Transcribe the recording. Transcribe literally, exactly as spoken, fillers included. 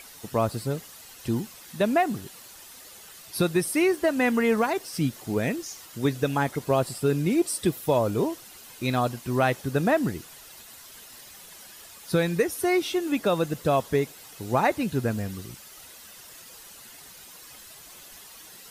processor to the memory. So this is the memory write sequence which the microprocessor needs to follow in order to write to the memory. So in this session we cover the topic writing to the memory.